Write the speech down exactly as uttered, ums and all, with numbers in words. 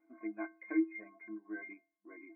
I think that coaching can really, really